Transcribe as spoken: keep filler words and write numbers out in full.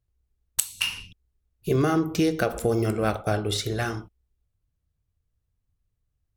Imam tye ka pwonyo lwak pa lucilam.